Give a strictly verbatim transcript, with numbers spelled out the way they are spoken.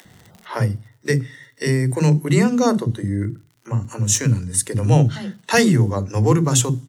はい。で、えー、このウリアンガートという、まあ、あの州なんですけども、はい、太陽が昇る場所っ